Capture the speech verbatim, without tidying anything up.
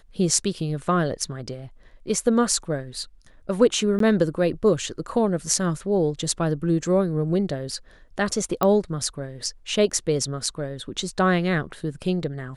He is speaking of violets, my dear. It's the musk rose, of which you remember the great bush at the corner of the south wall, just by the blue drawing-room windows. That is the old musk rose, Shakespeare's musk rose, which is dying out through the kingdom now.